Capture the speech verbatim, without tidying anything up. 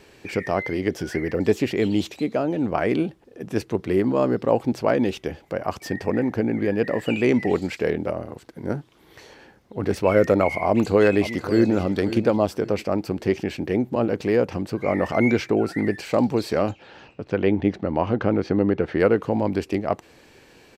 Nächsten Tag regnet es wieder. Und das ist eben nicht gegangen, weil das Problem war, wir brauchen zwei Nächte. Bei achtzehn Tonnen können wir nicht auf einen Lehmboden stellen. Da auf, ne? Und es war ja dann auch abenteuerlich. abenteuerlich. Die Grünen haben den Gittermast, der da stand, zum technischen Denkmal erklärt, haben sogar noch angestoßen mit Shampoos, ja, dass der Lenk nichts mehr machen kann. Da sind wir mit der Fähre gekommen, haben das Ding ab.